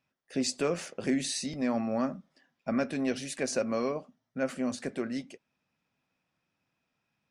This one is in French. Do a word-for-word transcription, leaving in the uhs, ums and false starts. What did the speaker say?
Christophe réussit néanmoins à maintenir jusqu'à sa mort l'influence catholique.